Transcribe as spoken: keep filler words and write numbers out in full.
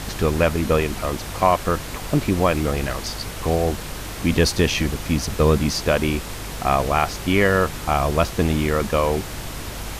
to eleven billion pounds of copper, twenty-one million ounces of gold. We just issued a feasibility study uh, last year, uh, less than a year ago,